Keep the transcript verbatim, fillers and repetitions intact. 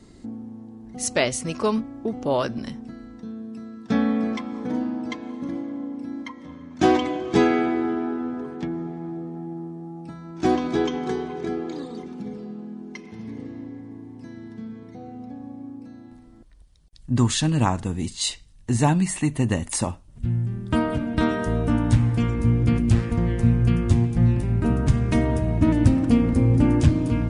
S pesnikom u podne. Dušan Radović. Zamislite, deco.